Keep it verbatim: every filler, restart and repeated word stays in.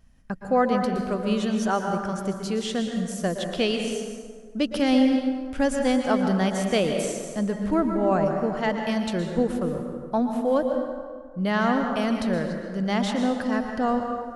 according to the provisions of the Constitution in such case, became President of the United States, and the poor boy who had entered Buffalo on foot now entered the national capital